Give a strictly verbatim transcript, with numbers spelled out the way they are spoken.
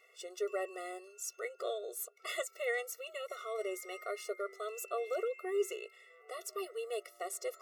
Gingerbread men, sprinkles. As parents, we know the holidays make our sugar plums a little crazy. That's why we make festive